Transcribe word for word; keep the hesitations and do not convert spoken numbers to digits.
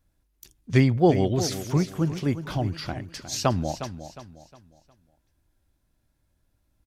The walls frequently contract somewhat.